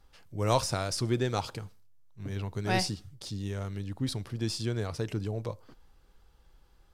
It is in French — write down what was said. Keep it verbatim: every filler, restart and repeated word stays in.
Ou alors ça a sauvé des marques, hein. Mais j'en connais ouais. aussi. Qui, euh, mais du coup, ils sont plus décisionnaires. Ça, ils te le diront pas.